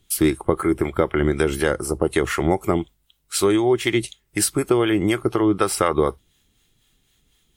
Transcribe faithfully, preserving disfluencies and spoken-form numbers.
С к покрытым каплями дождя запотевшим окнам, в свою очередь, испытывали некоторую досаду от